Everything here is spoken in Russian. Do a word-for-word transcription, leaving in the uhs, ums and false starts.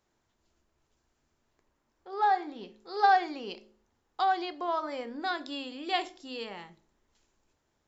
lolly lolly олиболы ноги легкие